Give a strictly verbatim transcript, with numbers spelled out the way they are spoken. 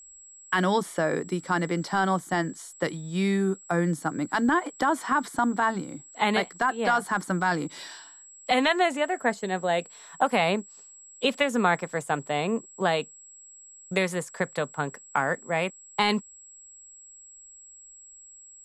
And also the kind of internal sense that you own something. And that does have some value. And like, it, that yeah. does have some value. And then there's the other question of like, okay, if there's a market for something, like there's this CryptoPunk art, right? And